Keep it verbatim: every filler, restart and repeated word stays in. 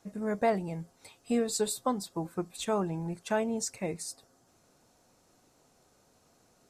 During the rebellion, he was responsible for patrolling the Chinese coast.